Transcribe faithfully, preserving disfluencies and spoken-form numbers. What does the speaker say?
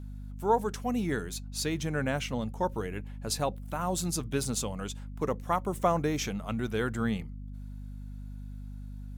For over twenty years, Sage International Incorporated has helped thousands of business owners put a proper foundation under their dream.